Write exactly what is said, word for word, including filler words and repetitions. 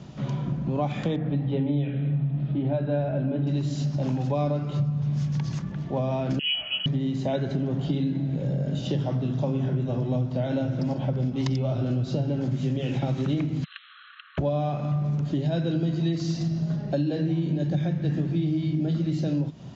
نرحب بالجميع في هذا المجلس المبارك وبسعادة الوكيل الشيخ عبد القوي حفظه الله تعالى، فمرحبا به وأهلا وسهلا وبجميع الحاضرين. وفي هذا المجلس الذي نتحدث فيه مجلسا